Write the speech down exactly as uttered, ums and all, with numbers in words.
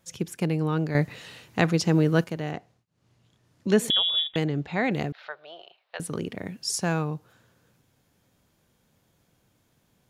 It keeps getting longer every time we look at it. This has been imperative for me as a leader. So